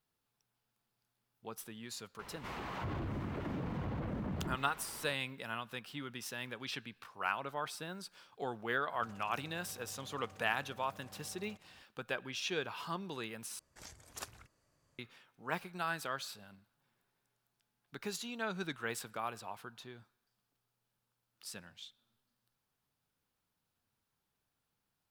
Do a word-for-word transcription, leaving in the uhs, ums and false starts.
What's the use of pretending? I'm not saying, and I don't think he would be saying, that we should be proud of our sins or wear our naughtiness as some sort of badge of authenticity, but that we should humbly and recognize our sin. Because do you know who the grace of God is offered to? Sinners.